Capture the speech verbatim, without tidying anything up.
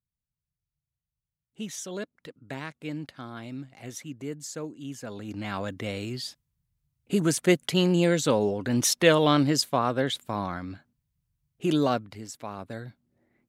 He slipped back in time as he did so easily nowadays. He was fifteen years old and still on his father's farm. He loved his father.